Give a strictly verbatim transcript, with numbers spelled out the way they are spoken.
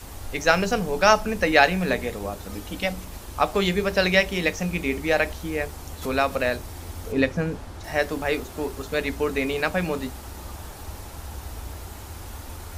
Examination होगा, अपनी तैयारी में लगे रहो आप सभी, ठीक है। आपको ये भी पता चल गया कि इलेक्शन की डेट भी आ रखी है सोलह अप्रैल, तो इलेक्शन है तो भाई उसको उसमें रिपोर्ट देनी है ना भाई मोदी